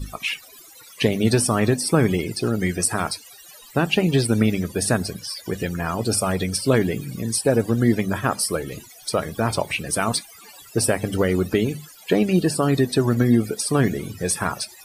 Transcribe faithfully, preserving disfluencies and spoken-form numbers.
much. Jamie decided slowly to remove his hat. That changes the meaning of the sentence, with him now deciding slowly instead of removing the hat slowly, so that option is out. The second way would be, Jamie decided to remove slowly his hat.